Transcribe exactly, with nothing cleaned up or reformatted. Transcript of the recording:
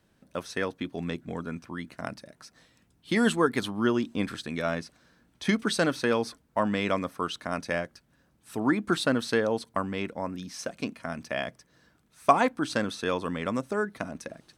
of salespeople make more than three contacts. Here's where it gets really interesting, guys. two percent of sales are made on the first contact. three percent of sales are made on the second contact. five percent of sales are made on the third contact.